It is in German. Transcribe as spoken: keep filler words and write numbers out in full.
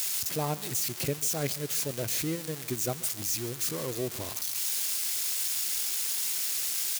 Plan ist gekennzeichnet von der fehlenden Gesamtvision für Europa.